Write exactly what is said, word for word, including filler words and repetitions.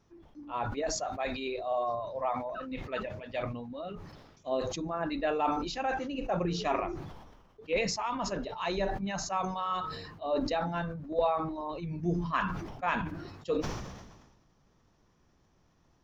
Ah, biasa bagi uh, orang ini pelajar-pelajar normal, uh, cuma di dalam isyarat ini kita berisyarat. Oke, okay, sama saja ayatnya sama, uh, jangan buang uh, imbuhan, kan? Contoh